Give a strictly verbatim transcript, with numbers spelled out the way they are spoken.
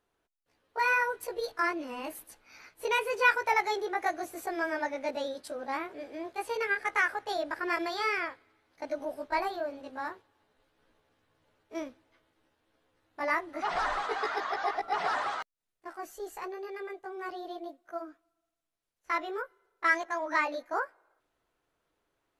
Well, to be honest, sinasadya ko talaga hindi magkagusto sa mga magaganda yung itsura. Mm-mm, kasi nakakatakot eh. Baka mamaya, kadugo ko pala yun, di ba? Mm. Palag? Ako sis, ano na naman tong naririnig ko? Sabi mo, pangit ang ugali ko?